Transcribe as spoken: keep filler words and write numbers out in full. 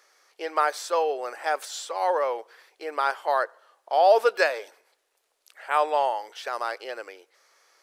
in my soul and have sorrow in my heart all the day. How long shall my enemy